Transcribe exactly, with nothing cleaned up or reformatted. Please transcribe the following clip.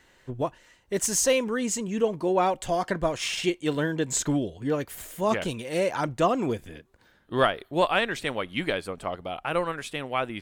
What? It's the same reason you don't go out talking about shit you learned in school. You're like, fucking yeah. A, I'm done with it. Right. Well, I understand why you guys don't talk about it. I don't understand why these